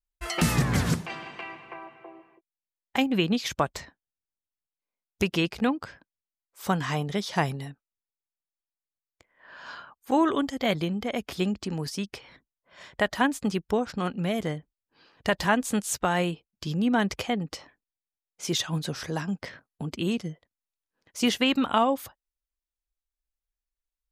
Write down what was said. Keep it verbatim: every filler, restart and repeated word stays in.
Ein wenig Spott. Begegnung von Heinrich Heine. Wohl unter der Linde erklingt die Musik, da tanzen die Burschen und Mädel, da tanzen zwei, die niemand kennt. Sie schauen so schlank und edel, sie schweben auf